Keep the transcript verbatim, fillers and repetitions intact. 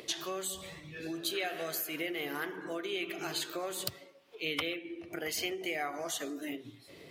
Askoz gutxiago zirenean, horiek askoz ere presenteago zeuden.